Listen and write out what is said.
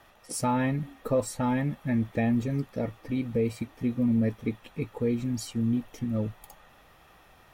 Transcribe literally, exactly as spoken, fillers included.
Sine, cosine, and tangent are three basic trigonometric equations you need to know.